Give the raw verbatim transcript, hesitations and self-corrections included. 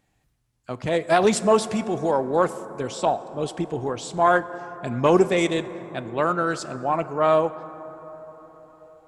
Okay, at least most people who are worth their salt, most people who are smart and motivated and learners and want to grow,